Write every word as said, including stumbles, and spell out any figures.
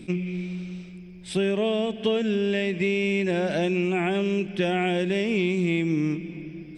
صراط الذين أنعمت عليهم